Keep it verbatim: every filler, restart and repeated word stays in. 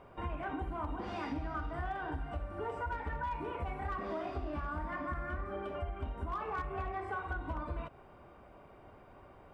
เดี๋ยวคุณพ่อคุณแม่พี่น้องเด้อคือสมัครทั้งแม่ที่เป็นร้านก๋วยเตี๋ยวนะคะขออย่างเดียวจะส่งมาขอแม่